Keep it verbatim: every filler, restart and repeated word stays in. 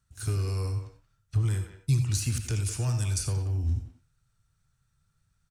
că, dom'le, inclusiv telefoanele sau